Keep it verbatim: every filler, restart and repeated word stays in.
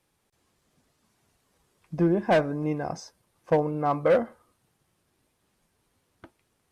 Do you have Nina's phone number?